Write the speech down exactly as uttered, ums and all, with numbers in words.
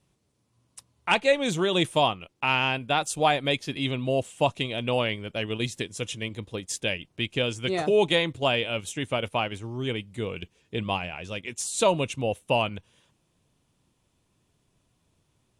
That game is really fun, and that's why it makes it even more fucking annoying that they released it in such an incomplete state, because the yeah. core gameplay of Street Fighter five is really good in my eyes. Like, it's so much more fun.